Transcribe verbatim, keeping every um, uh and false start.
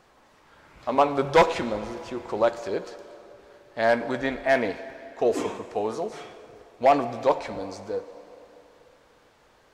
among the documents that you collected, and within any call for proposals, one of the documents that